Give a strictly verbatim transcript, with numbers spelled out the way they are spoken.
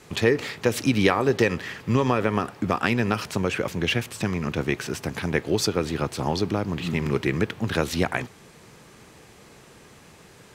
Hotel das Ideale, denn nur mal, wenn man über eine Nacht zum Beispiel auf einem Geschäftstermin unterwegs ist, dann kann der große Rasierer zu Hause bleiben und ich nehme nur den mit und rasiere ein.